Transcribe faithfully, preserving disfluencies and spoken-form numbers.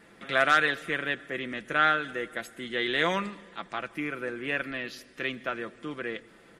Declarar el cierre perimetral de Castilla y León a partir del viernes treinta de octubre